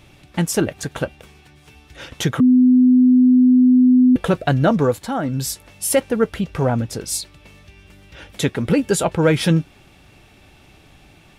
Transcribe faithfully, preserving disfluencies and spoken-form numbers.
and select a clip. To create the clip a number of times, set the repeat parameters. To complete this operation,